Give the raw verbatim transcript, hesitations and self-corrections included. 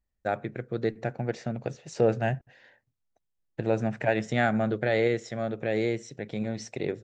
WhatsApp para poder estar conversando com as pessoas, né? Pra elas não ficarem assim, ah, mando pra esse, mando pra esse, pra quem eu escrevo.